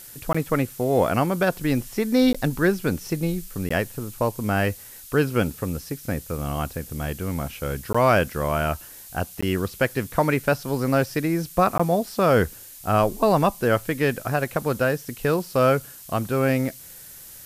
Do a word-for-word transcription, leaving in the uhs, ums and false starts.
twenty twenty-four, and I'm about to be in Sydney and Brisbane. Sydney from the eighth to the twelfth of May, Brisbane from the sixteenth to the nineteenth of May, doing my show Dryer Dryer at the respective comedy festivals in those cities. But I'm also, uh, while I'm up there, I figured I had a couple of days to kill, so I'm doing